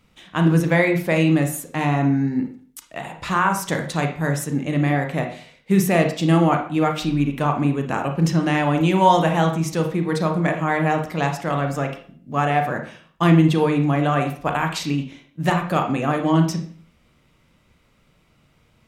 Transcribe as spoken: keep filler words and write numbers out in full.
And there was a very famous um, uh, pastor type person in America who said, do you know what, you actually really got me with that. Up until now, I knew all the healthy stuff. People were talking about heart health, cholesterol. I was like, whatever, I'm enjoying my life. But actually, that got me. I want to